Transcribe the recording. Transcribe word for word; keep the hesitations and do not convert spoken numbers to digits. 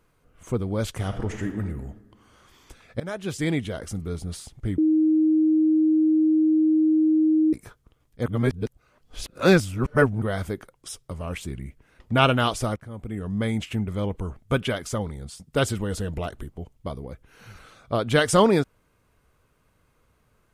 for the West Capitol Street renewal. And not just any Jackson business, people. This is graphics of our city. Not an outside company or mainstream developer, but Jacksonians. That's his way of saying black people, by the way. Uh, Jacksonians